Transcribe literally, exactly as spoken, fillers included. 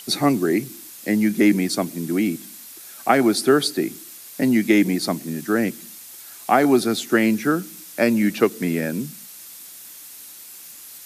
was hungry, and you gave me something to eat. I was thirsty, and you gave me something to drink. I was a stranger, and you took me in.